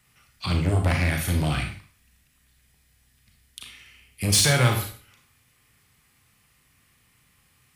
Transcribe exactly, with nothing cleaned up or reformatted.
on your behalf and mine. Instead of